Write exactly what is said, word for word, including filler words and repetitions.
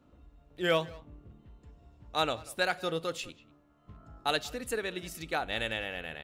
Jo. Ano, Sterak to dotočí. Ale čtyřicet devět lidí si říká, ne, ne, ne, ne, ne, ne.